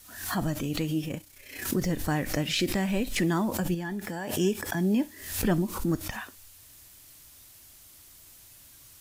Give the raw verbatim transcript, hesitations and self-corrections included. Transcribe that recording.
हवा दे रही है। उधर पारदर्शिता है चुनाव अभियान का एक अन्य प्रमुख मुद्दा।